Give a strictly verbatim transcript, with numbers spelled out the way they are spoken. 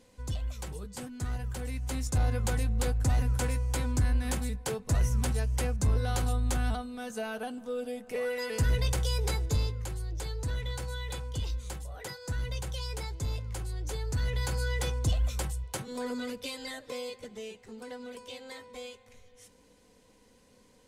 वो जो नार खड़ी थी स्टार बड़ी बेकार खड़ी थी, मैंने भी तो पास में जाके बोला हम हम सहारनपुर के। मुड़ मुड़ के ना देख देख मुड़ मुड़ के ना देख।